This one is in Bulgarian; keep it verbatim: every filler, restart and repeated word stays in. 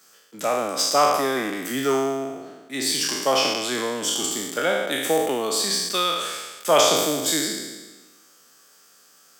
дадена статия или видео и всичко това ще базира изкуствен интелект и фотоасист, това ще функции